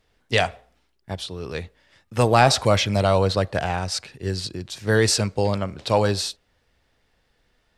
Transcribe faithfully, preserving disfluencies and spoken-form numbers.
Yeah, absolutely. The last question that I always like to ask is, it's very simple, and it's always